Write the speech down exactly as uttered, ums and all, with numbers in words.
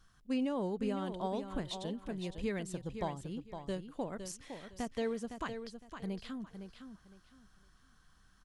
We know beyond all question from the appearance of the body, the corpse, that there was a fight, an encounter.